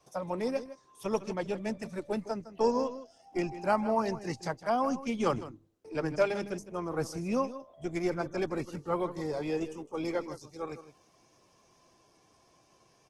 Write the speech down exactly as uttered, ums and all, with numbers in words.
salmoneras son los que mayormente frecuentan todo el tramo entre Chacao y Quellón. Lamentablemente no me recibió. Yo quería plantearle, por ejemplo, algo que había dicho un colega consejero regional.